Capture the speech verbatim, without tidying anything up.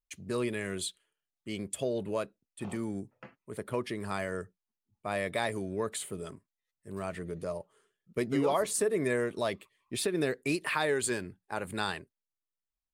billionaires being told what to do with a coaching hire by a guy who works for them in Roger Goodell. But you are sitting there like you're sitting there eight hires in out of nine.